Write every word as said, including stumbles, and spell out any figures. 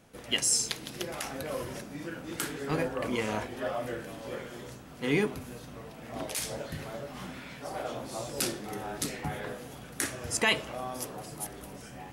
Yes. Okay. Yeah. There you go. Skype.